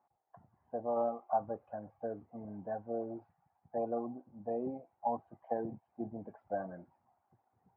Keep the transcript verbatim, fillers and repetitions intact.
Several other cancers in Endeavour's payload bay also carried student experiments.